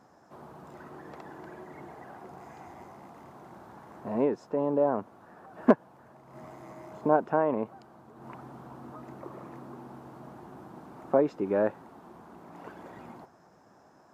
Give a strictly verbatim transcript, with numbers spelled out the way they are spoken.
I need to stand down. It's not tiny. Feisty guy.